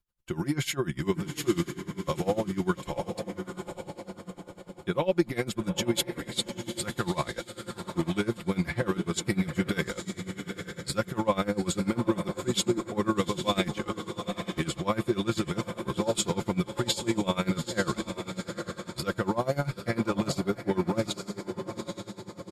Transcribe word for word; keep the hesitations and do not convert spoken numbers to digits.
to reassure you of the truth of all you were taught. It all begins with the Jewish priest, Zechariah, who lived when Herod was king of Judea. Zechariah was a member of the priestly order of Abijah. His wife Elizabeth was also from the priestly line of Aaron. Zechariah and Elizabeth were righteous.